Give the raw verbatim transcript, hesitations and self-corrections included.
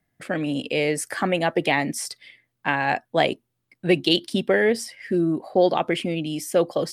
for me is coming up against uh, like the gatekeepers who hold opportunities so close